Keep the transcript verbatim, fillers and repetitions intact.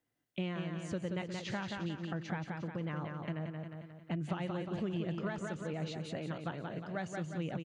And, and so the so next, next trash, trash week, week, our trafficker went out and, and, and, and violently, aggressively, I should say, not violently, aggressively